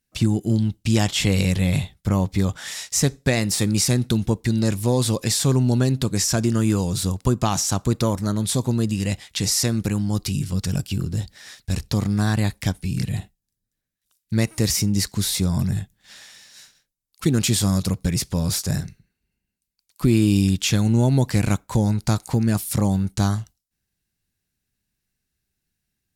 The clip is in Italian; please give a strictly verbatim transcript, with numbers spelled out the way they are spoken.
più un piacere proprio. Se penso e mi sento un po' più nervoso è solo un momento che sa di noioso, poi passa, poi torna, non so come dire, c'è sempre un motivo, te la chiude, per tornare a capire, mettersi in discussione. Qui non ci sono troppe risposte. Qui c'è un uomo che racconta come affronta